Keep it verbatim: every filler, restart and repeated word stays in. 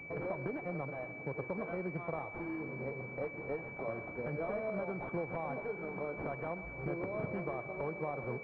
Ik kwam binnen en dan wordt er toch nog even gepraat. En kijk met een Slovaak, Sagan met Stibar, ooit waren ze